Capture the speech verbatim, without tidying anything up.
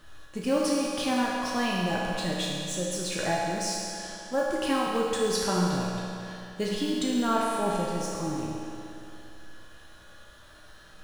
"The guilty cannot claim that protection," said Sister Agnes. "Let the Count look to his conduct, that he do not forfeit his claim."